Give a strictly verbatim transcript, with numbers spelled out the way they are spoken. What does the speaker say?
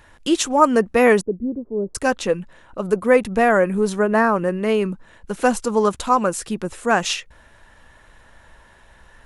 each one that bears the beautiful escutcheon of the great baron whose renown and name the festival of Thomas keepeth fresh.